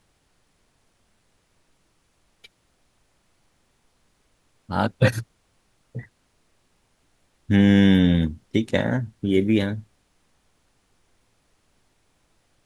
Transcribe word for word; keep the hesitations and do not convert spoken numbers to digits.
हाँ। हम्म, ठीक है। ये भी है।